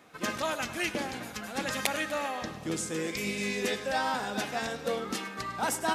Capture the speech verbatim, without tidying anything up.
Y a todas las clicas, a darle chaparrito. Yo seguiré trabajando hasta